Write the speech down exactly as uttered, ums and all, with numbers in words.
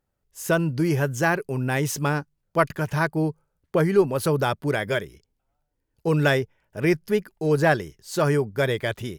सन् दुई हजार उन्नाइसमा पटकथाको पहिलो मसौदा पुरा गरे। उनलाई ऋत्विक ओजाले सहयोग गरेका थिए।